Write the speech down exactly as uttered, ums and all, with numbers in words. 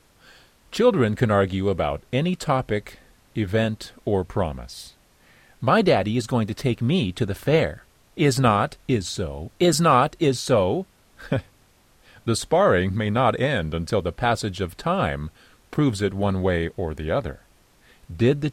Children can argue about any topic, event, or promise. My daddy is going to take me to the fair. Is not, is so. Is not, is so. The sparring may not end until the passage of time proves it one way or the other. Did the